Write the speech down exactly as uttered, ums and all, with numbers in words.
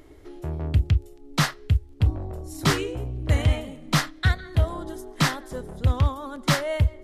Sweet thing, I know just how to flaunt it.